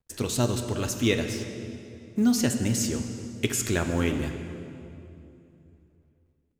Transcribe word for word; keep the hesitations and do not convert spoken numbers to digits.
destrozados por las fieras. «No seas necio», exclamó ella.